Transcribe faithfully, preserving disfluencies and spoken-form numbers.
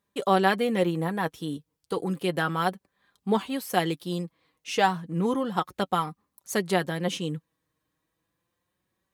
اولاد نرینہ نہ تھی تو ان کے داماد محی السالکین شاہ نور الحق طپاں سجادہ نشین